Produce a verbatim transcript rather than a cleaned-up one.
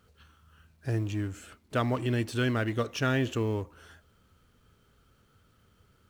and you've done what you need to do, maybe got changed or